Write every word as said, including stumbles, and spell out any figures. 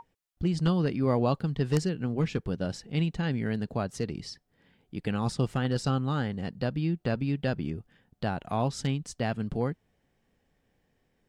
Please know that you are welcome to visit and worship with us anytime you're in the Quad Cities. You can also find us online at w w w dot all saints davenport